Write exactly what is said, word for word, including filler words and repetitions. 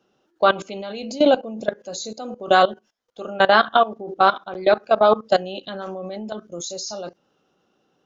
Quan finalitzi la contractació temporal, tornarà a ocupar el lloc que va obtenir en el moment del procés selectiu.